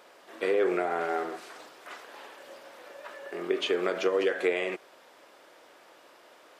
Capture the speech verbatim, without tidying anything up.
è una, invece è una gioia che è